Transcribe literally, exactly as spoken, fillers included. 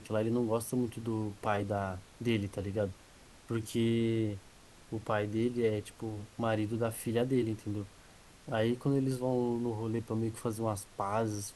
Lá ele não gosta muito do pai da, dele, tá ligado? Porque o pai dele é, tipo, marido da filha dele, entendeu? Aí quando eles vão no rolê pra meio que fazer umas pazes,